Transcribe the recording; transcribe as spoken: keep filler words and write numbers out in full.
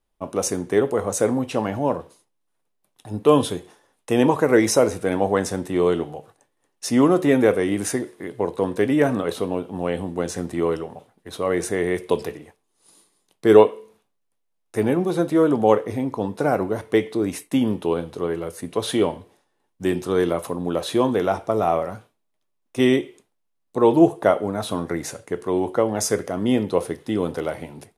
placentero, pues va a ser mucho mejor. Entonces, tenemos que revisar si tenemos buen sentido del humor. Si uno tiende a reírse por tonterías, no, eso no, no es un buen sentido del humor. Eso a veces es tontería. Pero tener un buen sentido del humor es encontrar un aspecto distinto dentro de la situación, dentro de la formulación de las palabras, que produzca una sonrisa, que produzca un acercamiento afectivo entre la gente.